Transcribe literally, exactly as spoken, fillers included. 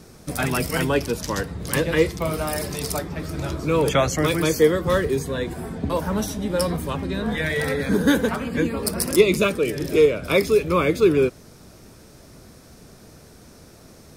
I like I like this part. I, I, phone and he's like takes the notes. No, my, my favorite part is like, oh, how much did you bet on the flop again? Yeah, yeah, yeah. How many videos? Yeah, exactly. Yeah, yeah. I actually, no, I actually really.